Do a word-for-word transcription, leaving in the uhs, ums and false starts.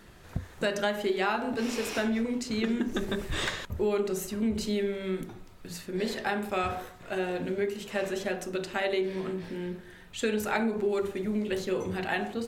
Seit drei, vier Jahren bin ich jetzt beim Jugendteam und das Jugendteam ist für mich einfach äh, eine Möglichkeit, sich halt zu beteiligen und ein schönes Angebot für Jugendliche, um halt Einfluss